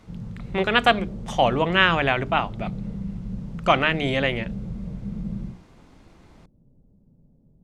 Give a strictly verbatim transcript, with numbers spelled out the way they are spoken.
มันก็น่าจะขอล่วงหน้าไว้แล้วหรือเปล่าแบบก่อนหน้านี้อะไรเงี้ย